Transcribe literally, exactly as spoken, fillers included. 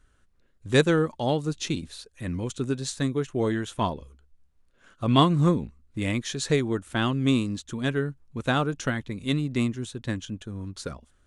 Thither all the chiefs and most of the distinguished warriors followed, among whom the anxious Heyward found means to enter without attracting any dangerous attention to himself.